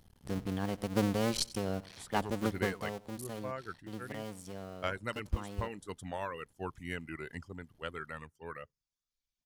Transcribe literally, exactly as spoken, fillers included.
întâmpinare, te gândești la publicul tău, cum să-i livrezi uh, cât mai...